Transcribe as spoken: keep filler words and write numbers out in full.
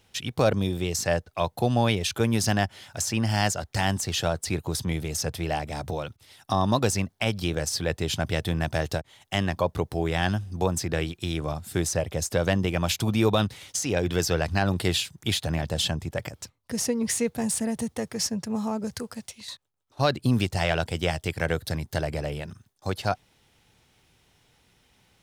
iparművészet, a komoly és könnyű zene, a színház, a tánc és a cirkuszművészet világából. A magazin egyéves születésnapját ünnepelte. Ennek apropóján Boncidai Éva főszerkesztő a vendégem a stúdióban. Szia, üdvözöllek nálunk, és Isten éltessen titeket! Köszönjük szépen, szeretettel köszöntöm a hallgatókat is. Hadd invitáljalak egy játékra rögtön itt a legelején. Hogyha